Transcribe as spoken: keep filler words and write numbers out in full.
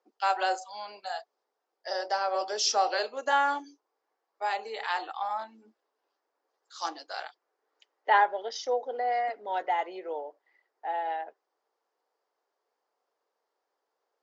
قبل از اون در واقع شاغل بودم ولی الان خانه دارم. در واقع شغل مادری رو